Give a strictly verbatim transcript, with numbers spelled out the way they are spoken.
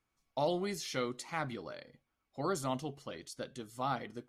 Always show tabulae, horizontal plates that divide the